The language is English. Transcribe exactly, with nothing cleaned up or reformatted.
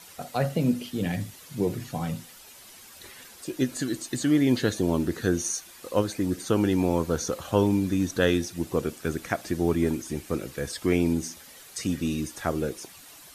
I think, you know, we'll be fine. So it's, it's, it's a really interesting one because obviously with so many more of us at home these days, we've got a, there's a captive audience in front of their screens, T Vs, tablets.